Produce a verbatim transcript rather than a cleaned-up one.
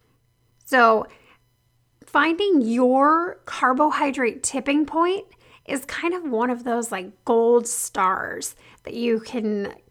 So finding your carbohydrate tipping point is kind of one of those like gold stars that you can